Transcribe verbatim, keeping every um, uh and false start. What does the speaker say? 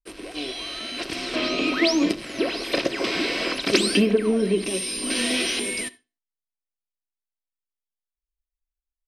Sentido musical.